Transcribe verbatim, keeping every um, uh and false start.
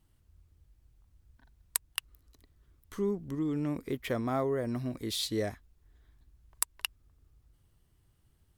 Pool blue no atwa m'awura no ho ahyia.